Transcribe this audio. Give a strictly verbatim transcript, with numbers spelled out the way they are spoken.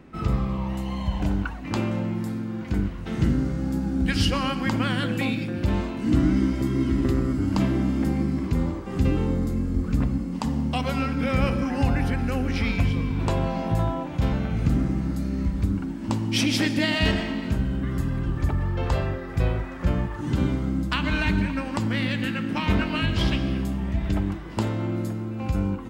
This song reminds me of a little girl who wanted to know Jesus. She said, Daddy, I would like to know the man and the part of my sin.